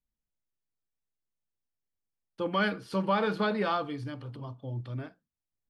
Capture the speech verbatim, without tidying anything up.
São, mais- são várias variáveis, né, para tomar conta, né?